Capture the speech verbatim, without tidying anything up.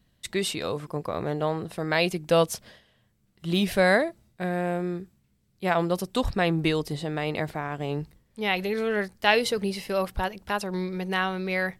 discussie over kan komen. En dan vermijd ik dat liever. Um, ja, omdat het toch mijn beeld is en mijn ervaring. Ja, ik denk dat we er thuis ook niet zoveel over praten. Ik praat er met name meer